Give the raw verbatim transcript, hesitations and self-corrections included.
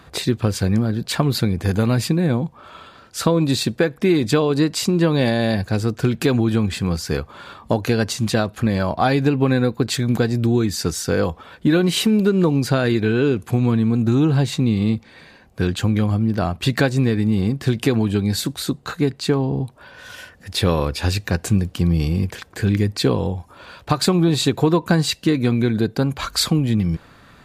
칠이팔사님 아주 참을성이 대단하시네요. 서은지 씨, 백디, 저 어제 친정에 가서 들깨 모종 심었어요. 어깨가 진짜 아프네요. 아이들 보내놓고 지금까지 누워 있었어요. 이런 힘든 농사일을 부모님은 늘 하시니 늘 존경합니다. 비까지 내리니 들깨 모종이 쑥쑥 크겠죠. 그렇죠. 자식 같은 느낌이 들, 들겠죠. 박성준 씨, 고독한 식기에 연결됐던 박성준입니다.